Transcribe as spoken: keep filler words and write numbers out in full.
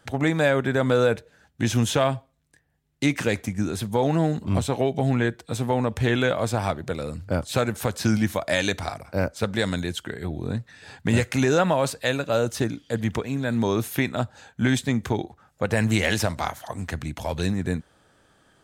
Problemet er jo det der med, at hvis hun så ikke rigtig gider, så vågner hun, mm. og så råber hun lidt, og så vågner Pelle, og så har vi balladen. Ja. Så er det for tidligt for alle parter. Ja. Så bliver man lidt skør i hovedet. Ikke? Men ja. jeg glæder mig også allerede til, at vi på en eller anden måde finder løsning på, hvordan vi alle sammen bare fucking kan blive proppet ind i den.